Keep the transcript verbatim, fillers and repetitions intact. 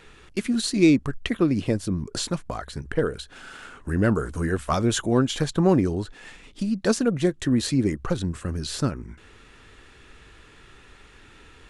If you see a particularly handsome snuff-box in Paris, remember, though your father scorns testimonials, he doesn't object to receive a present from his son.